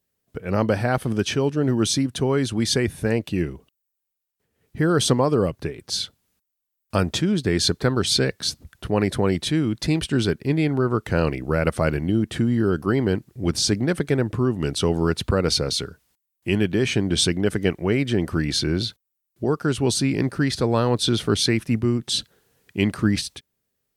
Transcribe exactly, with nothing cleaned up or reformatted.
And on behalf of the children who receive toys, we say thank you. Here are some other updates. On Tuesday, September sixth, twenty twenty-two, Teamsters at Indian River County ratified a new two-year agreement with significant improvements over its predecessor. In addition to significant wage increases, workers will see increased allowances for safety boots, increased